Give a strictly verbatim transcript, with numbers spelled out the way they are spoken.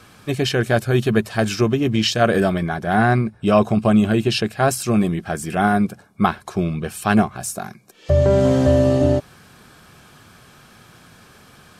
اینه که شرکت‌هایی که به تجربه بیشتر ادامه ندن یا کمپانی‌هایی که شکست رو نمیپذیرند محکوم به فنا هستند.